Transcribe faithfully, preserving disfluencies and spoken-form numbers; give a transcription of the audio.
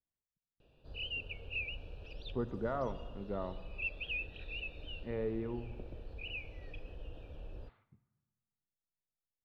Portugal? Legal. É, eu